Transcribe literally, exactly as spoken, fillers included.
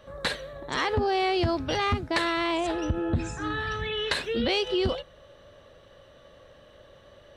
I'd wear your black eyes, big you